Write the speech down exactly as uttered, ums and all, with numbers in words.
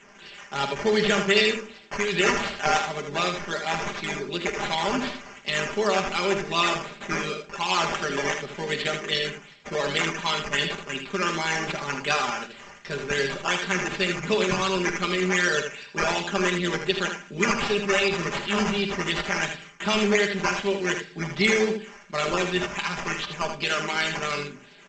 Uh, before we jump in to this, uh, I would love for us to look at Psalms. And for us, I would love to pause for a minute before we jump in to our main content and put our minds on God. Because there's all kinds of things going on when we come in here. We all come in here with different weeks and days, and it's easy to just kind of come here because that's what we're, we do. But I love this passage to help get our minds on